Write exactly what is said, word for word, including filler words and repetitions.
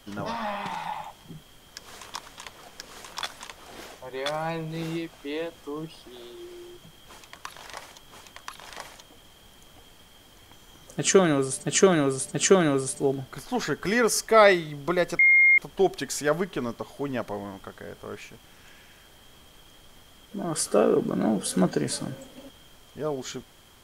Давай. Реальные петухи. А чё у него за... А чё у него за... А чё у него за слома? Слушай, Clear Sky, блять, это... Этот оптикс я выкину, это хуйня, по-моему, какая-то вообще. Ну, оставил бы, ну, смотри сам. Я лучше